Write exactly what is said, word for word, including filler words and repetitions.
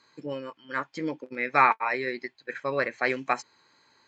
Un un attimo come va? Io gli ho detto: "Per favore fai un passo"